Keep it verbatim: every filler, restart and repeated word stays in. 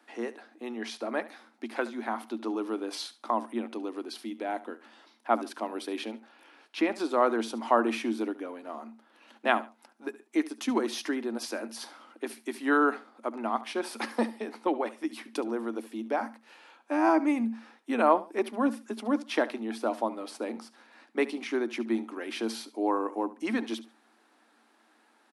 pit in your stomach because you have to deliver this, you know, deliver this feedback or have this conversation, chances are there's some heart issues that are going on. Now, it's a two-way street in a sense. If if you're obnoxious in the way that you deliver the feedback, I mean, you know, it's worth it's worth checking yourself on those things, making sure that you're being gracious or or even just